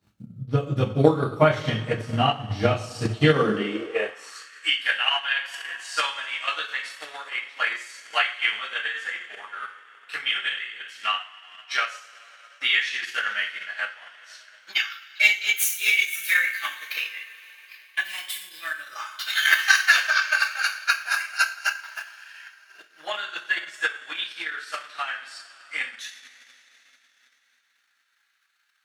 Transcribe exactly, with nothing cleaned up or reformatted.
the, the border question, it's not just security, it's economics, it's so many other things for a place like Yuma that is a border community. It's not just the issues that are making the headlines. No, it, it's, it is very complicated. I've had to learn a lot. One of the things that we hear sometimes in